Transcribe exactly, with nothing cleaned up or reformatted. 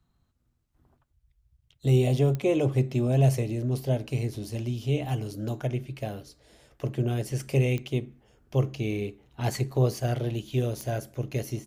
Leía yo que el objetivo de la serie es mostrar que Jesús elige a los no calificados, porque uno a veces cree que porque hace cosas religiosas, porque asiste